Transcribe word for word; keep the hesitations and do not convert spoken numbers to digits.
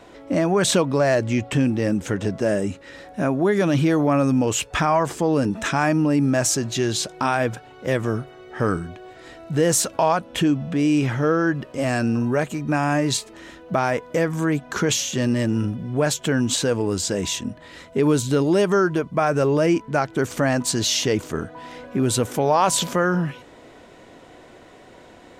And we're so glad you tuned in for today. Uh, we're going to hear one of the most powerful and timely messages I've ever heard. This ought to be heard and recognized by every Christian in Western civilization. It was delivered by the late Doctor Francis Schaeffer. He was a philosopher.